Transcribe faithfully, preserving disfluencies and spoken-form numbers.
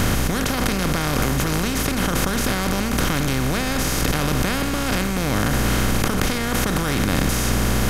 We're talking about releasing her first album, Kanye West, Alabama, and more. Prepare for greatness.